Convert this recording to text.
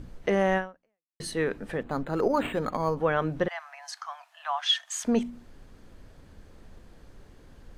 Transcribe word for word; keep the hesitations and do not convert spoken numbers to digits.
eh, för ett antal år sedan av våran brännvinskung Lars Smith.